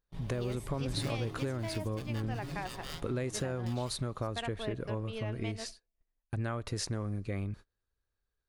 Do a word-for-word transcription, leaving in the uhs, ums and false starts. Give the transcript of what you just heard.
There was a promise of a clearance about noon, but later more snow clouds drifted over from the east, and now it is snowing again.